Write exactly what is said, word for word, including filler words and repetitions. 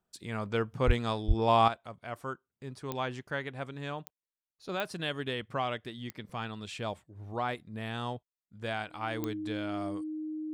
You know, they're putting a lot of effort into Elijah Craig at Heaven Hill. So that's an everyday product that you can find on the shelf right now that I would uh,